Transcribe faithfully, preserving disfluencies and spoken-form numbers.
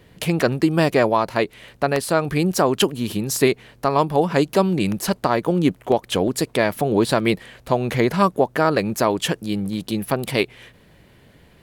傾緊啲咩嘅話題，但係相片就足以顯示特朗普喺今年七大工業國組織嘅峰會上面，同其他國家領袖出現意見分歧。